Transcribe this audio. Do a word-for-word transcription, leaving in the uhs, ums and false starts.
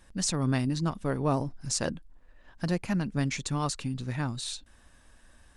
"Mister Romaine is not very well," I said, "and I cannot venture to ask you into the house."